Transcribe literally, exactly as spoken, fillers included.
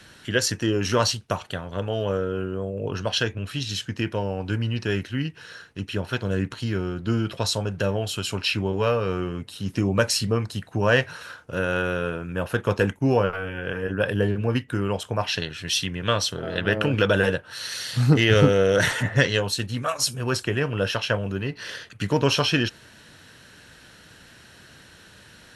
Puis là, c'était Jurassic Park, hein. Vraiment, euh, on- je marchais avec mon fils, je discutais pendant deux minutes avec lui, et puis en fait, on avait pris euh, deux, trois cents mètres d'avance sur le Chihuahua, euh, qui était au maximum, qui courait. Euh, mais en fait, quand elle court, euh, elle, elle allait moins vite que lorsqu'on marchait. Je me suis dit, mais mince, euh, elle va être longue la balade. Et, euh, et on s'est dit, mince, mais où est-ce qu'elle est? On l'a cherché à un moment donné. Et puis quand on cherchait les